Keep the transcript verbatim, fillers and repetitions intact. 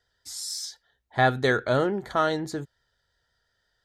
have their own kinds of